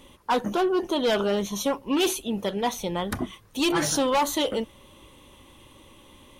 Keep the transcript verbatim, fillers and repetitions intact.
Actualmente la organización Miss International tiene su base en